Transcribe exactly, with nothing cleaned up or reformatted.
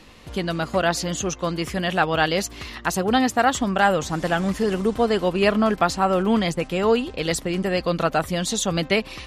Haciendo mejoras en sus condiciones laborales, aseguran estar asombrados ante el anuncio del Grupo de Gobierno el pasado lunes de que hoy el expediente de contratación se somete